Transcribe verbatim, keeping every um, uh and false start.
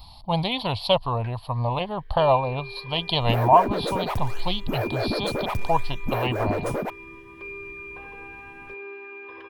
When these are separated from the later parallels, they give a marvelously complete and consistent portrait of Abraham.